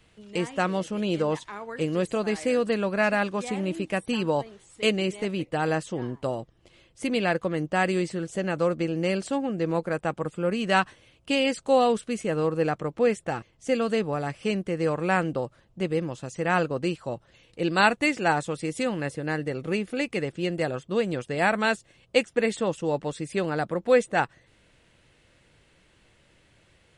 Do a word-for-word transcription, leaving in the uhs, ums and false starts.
Estamos unidos en nuestro deseo de lograr algo significativo en este vital asunto. Similar comentario hizo el senador Bill Nelson, un demócrata por Florida, que es coauspiciador de la propuesta. Se lo debo a la gente de Orlando. Debemos hacer algo, dijo. El martes, la Asociación Nacional del Rifle, que defiende a los dueños de armas, expresó su oposición a la propuesta.